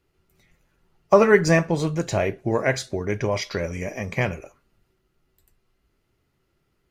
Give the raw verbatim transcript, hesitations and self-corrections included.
Other examples of the type were exported to Australia and Canada.